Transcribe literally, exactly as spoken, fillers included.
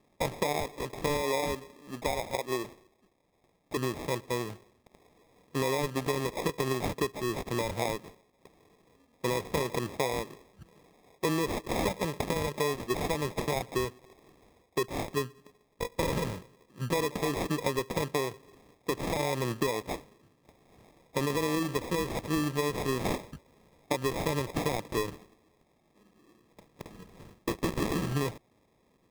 Og så tager jeg i dag har det til eksempel, når jeg begynder at sætte nogle stykker, som jeg har, eller så er det for, in this second chronicles, the seventh chapter, it's the uh, dedication of the temple that Solomon built. And we're going to read the first three verses of the seventh chapter.